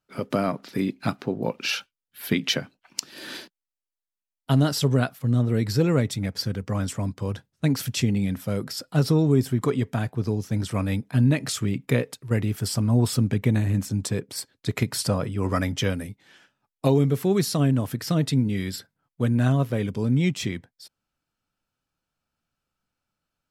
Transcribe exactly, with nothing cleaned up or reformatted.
about the Apple Watch feature. And that's a wrap for another exhilarating episode of Brian's Run Pod. Thanks for tuning in, folks. As always, we've got your back with all things running. And next week, get ready for some awesome beginner hints and tips to kickstart your running journey. Oh, and before we sign off, exciting news. We're now available on YouTube.